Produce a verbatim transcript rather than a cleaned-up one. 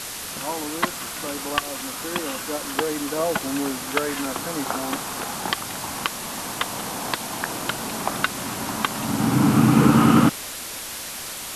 All of this is stabilized material. It's gotten graded off when we were grading our finish on it.